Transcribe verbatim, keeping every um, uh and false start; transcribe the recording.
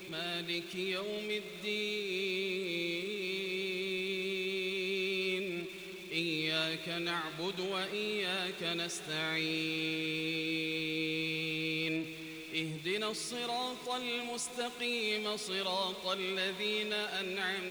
مالك يوم الدين إياك نعبد وإياك نستعين اهدنا الصراط المستقيم صراط الذين أنعمت